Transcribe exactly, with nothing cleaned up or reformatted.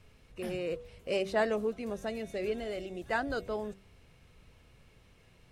que eh, ya en los últimos años se viene delimitando todo un